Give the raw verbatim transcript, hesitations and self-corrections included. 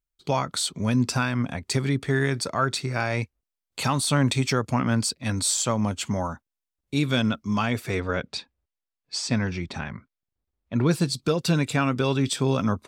blocks, win time, activity periods, R T I, counselor and teacher appointments, and so much more. Even my favorite, Synergy Time. And with its built-in accountability tool and